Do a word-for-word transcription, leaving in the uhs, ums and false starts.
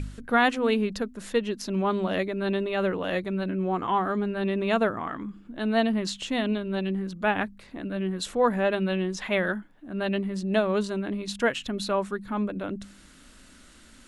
Gradually, he took the fidgets in one leg, and then in the other leg, and then in one arm, and then in the other arm, and then in his chin, and then in his back, and then in his forehead, and then in his hair, and then in his nose, and then he stretched himself recumbent